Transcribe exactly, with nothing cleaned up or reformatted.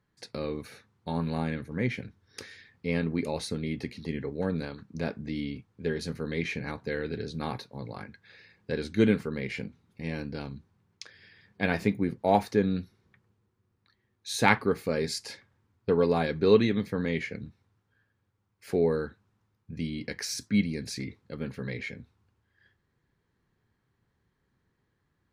of online information. And we also need to continue to warn them that the there is information out there that is not online, that is good information. And um, and I think we've often sacrificed the reliability of information for the expediency of information.